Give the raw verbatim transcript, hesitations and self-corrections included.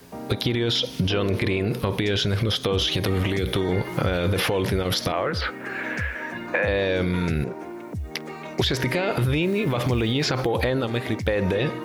Ο κύριος John Green, ο οποίος είναι γνωστός για το βιβλίο του uh, The Fault in Our Stars, ε, ουσιαστικά δίνει βαθμολογίες από ένα μέχρι πέντε